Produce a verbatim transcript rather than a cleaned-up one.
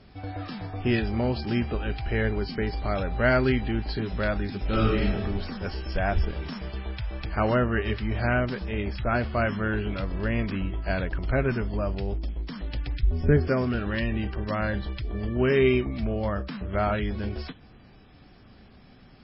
He is most lethal if paired with space pilot Bradley due to Bradley's ability to boost assassins. However, if you have a sci-fi version of Randy at a competitive level, Sixth Element Randy provides way more value than